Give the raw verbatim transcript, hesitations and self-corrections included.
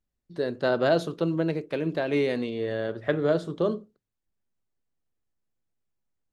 انت أنت بهاء سلطان بما انك اتكلمت عليه يعني، آه، بتحب بهاء سلطان؟